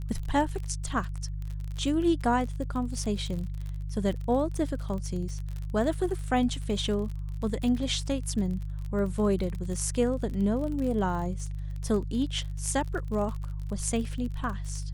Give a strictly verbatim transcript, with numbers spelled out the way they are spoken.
With perfect tact, Julie guided the conversation so that all difficulties, whether for the French official or the English statesman, were avoided with a skill that no one realized till each separate rock was safely passed.